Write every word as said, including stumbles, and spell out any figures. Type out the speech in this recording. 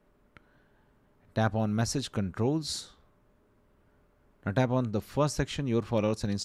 Tap on Message Controls. Now tap on the first section, Your Followers and Instagram.